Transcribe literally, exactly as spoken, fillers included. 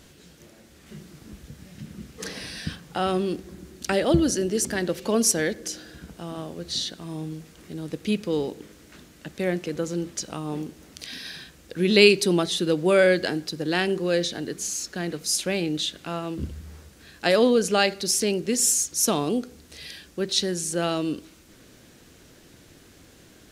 Um, I always, in this kind of concert, uh, which um, you know, the people apparently doesn't um, relate too much to the word and to the language, and it's kind of strange. Um, I always like to sing this song, which is um,